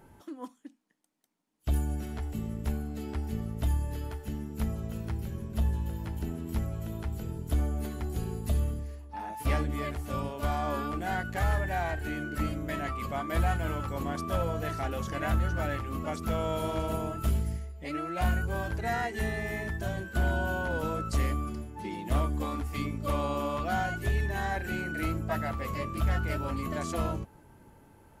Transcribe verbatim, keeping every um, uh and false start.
Come on. Hacia el Bierzo va una cabra, rin rin, ven aquí Pamela, no lo comas todo, deja los geranios, valen un pastón. En un largo trayecto en coche, vino con cinco gallinas, rin rin, paca, peque, pica, qué bonitas son.